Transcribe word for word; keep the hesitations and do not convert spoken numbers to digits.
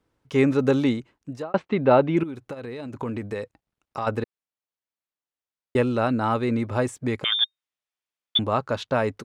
ಕೇಂದ್ರದಲ್ಲಿ ಜಾಸ್ತಿ ದಾದೀರು ಇರ್ತಾರೆ ಅಂದ್ಕೊಂಡಿದ್ದೆ, ಆದ್ರೆ ಎಲ್ಲ ನಾವೇ ನಿಭಾಯಿಸ್ಬೇಕಾ ತುಂಬಾ ಕಷ್ಟ ಆಯ್ತು.